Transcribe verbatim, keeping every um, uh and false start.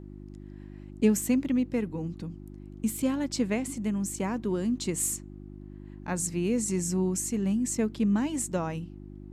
Eu sempre me pergunto, e se ela tivesse denunciado antes? Às vezes, o silêncio é o que mais dói.